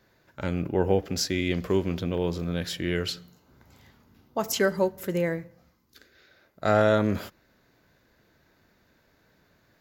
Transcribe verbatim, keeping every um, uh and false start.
and we're hoping to see improvement in those in the next few years. What's your hope for the area? Um,